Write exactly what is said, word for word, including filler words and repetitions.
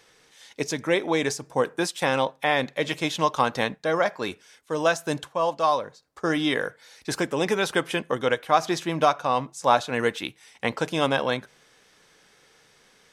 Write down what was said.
It's a great way to support this channel and educational content directly for less than twelve dollars per year. Just click the link in the description or go to curiositystream dot com slash Tony Ritchie, and clicking on that link